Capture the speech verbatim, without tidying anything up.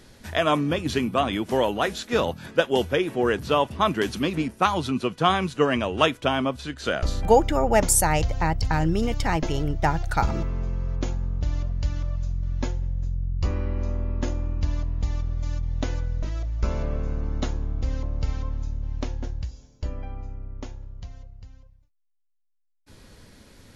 An amazing value for a life skill that will pay for itself hundreds, maybe thousands of times during a lifetime of success. Go to our website at almina typing dot com.